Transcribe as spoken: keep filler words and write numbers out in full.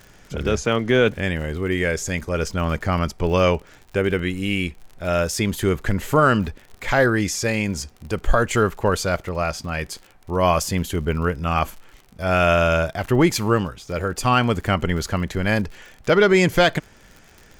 That okay. does sound good. Anyways, what do you guys think? Let us know in the comments below. W W E uh, seems to have confirmed Kairi Sane's departure, of course, after last night's Raw seems to have been written off uh, after weeks of rumors that her time with the company was coming to an end. W W E, in fact,